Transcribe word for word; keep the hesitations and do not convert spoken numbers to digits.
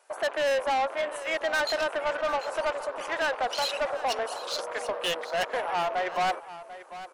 Niestety za, więc jedyna alternatywa, którą można zobaczyć, jakiś rezultat, bardzo dobry pomysł. Wszystkie są piękne, a najbardziej